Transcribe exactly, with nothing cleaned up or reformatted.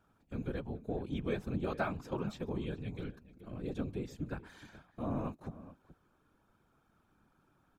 연결해보고 이 부에서는 여당 서른 최고위원 연결 어, 예정되어 있습니다. 어, 국,